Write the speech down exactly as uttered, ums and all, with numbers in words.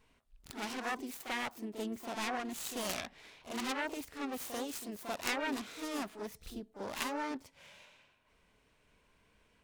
I have all these thoughts and things that I want to share. And I have all these conversations that I want to have with people. I want